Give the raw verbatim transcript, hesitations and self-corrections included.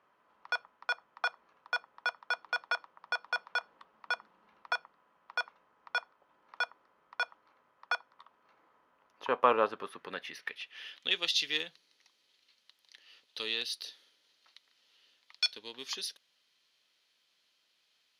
Trzeba parę razy po prostu ponaciskać. No i właściwie to jest, to byłoby wszystko.